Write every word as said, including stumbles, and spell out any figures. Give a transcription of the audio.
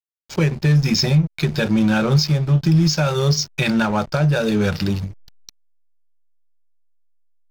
fuentes dicen que terminaron siendo utilizados en la Batalla de Berlín.